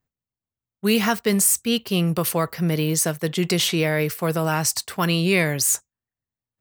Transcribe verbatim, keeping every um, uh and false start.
We have been speaking before committees of the judiciary for the last twenty years.